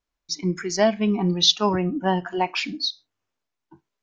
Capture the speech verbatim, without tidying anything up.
in preserving and restoring their collections.